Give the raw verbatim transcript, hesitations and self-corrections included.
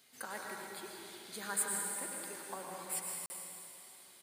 काट दीजिए जहाँ से मैंने कट किया और